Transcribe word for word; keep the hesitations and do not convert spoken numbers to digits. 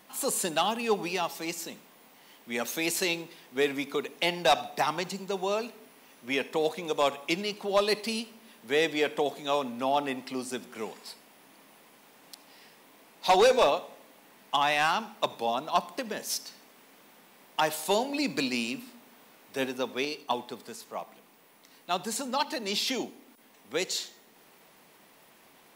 That's the scenario we are facing. We are facing where we could end up damaging the world. We are talking about inequality, where we are talking about non-inclusive growth. However, I am a born optimist. I firmly believe there is a way out of this problem. Now, this is not an issue which